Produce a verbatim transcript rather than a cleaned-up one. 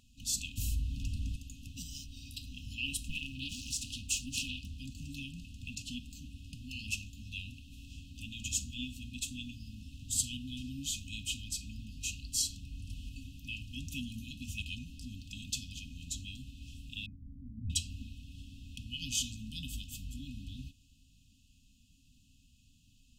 stuff. Uh, Kyle's plan right now is to keep True Shot on cooldown and to keep Mirage on cooldown. And you just weave in between your side monitors, your deep shots, and your long shots. Now, one thing you might be thinking, what the intelligent ones will, is Mirage doesn't benefit from vulnerable.